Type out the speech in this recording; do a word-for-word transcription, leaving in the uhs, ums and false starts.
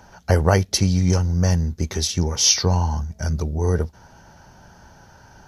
I write to you young men because you are strong, and the word of